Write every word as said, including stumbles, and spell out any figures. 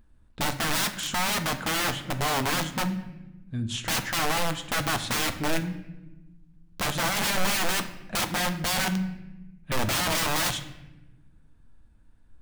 Does the rock soar because the ball wisdom and stretch your wings to the south wind? Does the river wave up at one bottom and down the west?